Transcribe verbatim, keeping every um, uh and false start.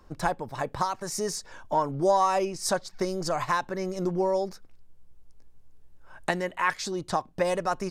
type of hypothesis on why such things are happening in the world, and then actually talk bad about these